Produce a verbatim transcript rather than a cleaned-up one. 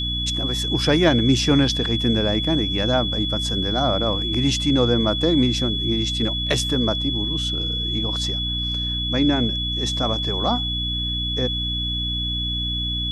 Usaian misioneste egiten dela ikan, egia da, aipatzen dela, giristino den batek, giristino ez den bati buruz igortzia. Baina ez da bateola,